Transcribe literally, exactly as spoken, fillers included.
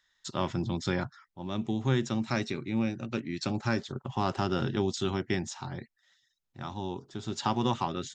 十二分钟这样。我们不会蒸太久，因为那个鱼蒸太久的话，它的肉质会变柴。然后就是差不多好的时